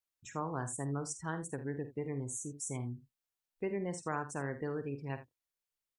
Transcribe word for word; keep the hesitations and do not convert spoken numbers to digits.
control us, and most times the root of bitterness seeps in. Bitterness robs our ability to have